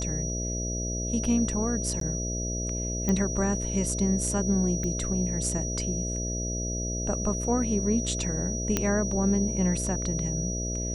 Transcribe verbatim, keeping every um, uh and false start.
faltered. He came towards her, and her breath hissed in suddenly between her set teeth. But before he reached her, the Arab woman intercepted him.